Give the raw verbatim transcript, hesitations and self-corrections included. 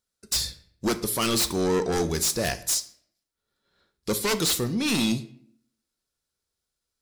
with the final score or with stats. The focus for me